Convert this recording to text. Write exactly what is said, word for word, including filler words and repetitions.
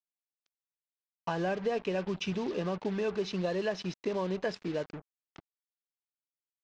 Alardeak erakutsi du emakumeok ezin garela sistema honetaz fidatu.